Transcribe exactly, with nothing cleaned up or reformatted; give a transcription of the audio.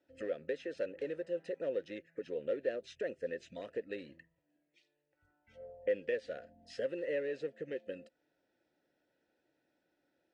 through ambitious and innovative technology which will no doubt strengthen its market lead. Endesa, seven areas of commitment